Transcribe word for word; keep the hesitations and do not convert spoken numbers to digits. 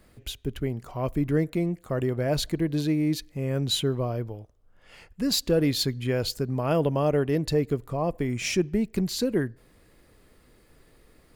between coffee drinking, cardiovascular disease, and survival. This study suggests that mild to moderate intake of coffee should be considered.